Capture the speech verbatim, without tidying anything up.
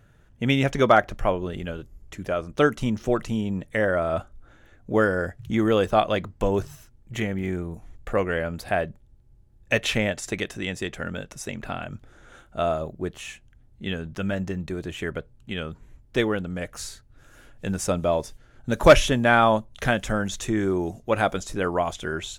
I mean, you have to go back to probably, you know, the two thousand thirteen, fourteen era where you really thought like both J M U programs had a chance to get to the N C double A tournament at the same time, uh, which, you know, the men didn't do it this year, but, you know, they were in the mix in the Sun Belt. And the question now kind of turns to what happens to their rosters